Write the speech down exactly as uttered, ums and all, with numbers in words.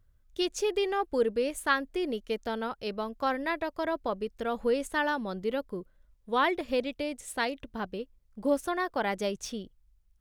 କିଛିଦିନ ପୂର୍ବେ ଶାନ୍ତିନିକେତନ ଏବଂ କର୍ଣ୍ଣାଟକର ପବିତ୍ର ହୋଏଶାଳା ମନ୍ଦିରକୁ ୱାର୍ଲଡ ହେରିଟେଜ୍ ସାଇଟ୍ ଭାବେ ଘୋଷଣା କରାଯାଇଛି ।